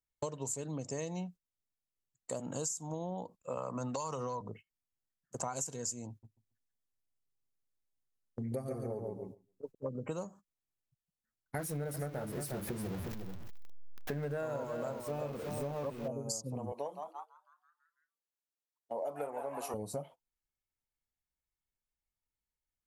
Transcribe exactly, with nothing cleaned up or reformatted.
برضه فيلم تاني كان اسمه آه، من ظهر الراجل، بتاع آسر ياسين. من ظهر الراجل. شفته قبل كده؟ حاسس ان انا سمعت عن اسم الفيلم ده. الفيلم ده اه لا، ظهر ظهر اتفرجت عليه في آه، في السينما. رمضان او قبل رمضان بشويه، صح؟